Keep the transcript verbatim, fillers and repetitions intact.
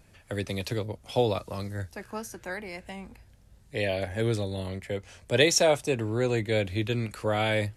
everything. It took a whole lot longer. It took close to thirty, I think. Yeah, it was a long trip. But Asaph did really good. He didn't cry.